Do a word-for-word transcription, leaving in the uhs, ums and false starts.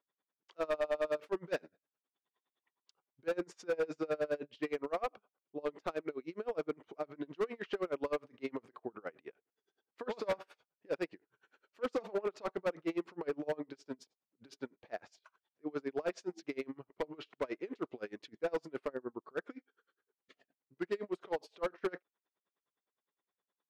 Uh, from Ben. Ben says, uh, Jay and Rob, long time no email. I've been I've been enjoying your show, and I love the game of the quarter idea. First okay. off, yeah, thank you. First off, I want to talk about a game from my long distance distant past. It was a licensed game published by Interplay in two thousand, if I remember correctly. The game was called Star Trek